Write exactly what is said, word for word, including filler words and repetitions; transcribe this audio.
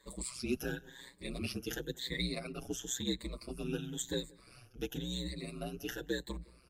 خصوصيتها لأنها مش انتخابات تشريعية، عندها خصوصية كما تفضل الأستاذ بكري، لأنها انتخابات